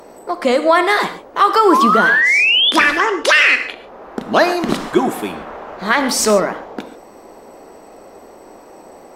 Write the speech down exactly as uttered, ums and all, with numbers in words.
Okay, why not? I'll go with you guys. Come Jack. Name's Goofy. I'm Sora.